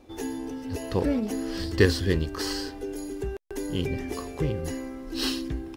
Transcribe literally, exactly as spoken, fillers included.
やっとデスフェニックスいいね、かっこいいよね。